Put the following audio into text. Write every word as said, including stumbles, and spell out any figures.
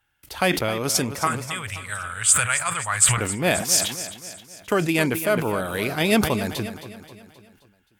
typos and continuity errors that I otherwise would have missed. Toward the end of February, I implemented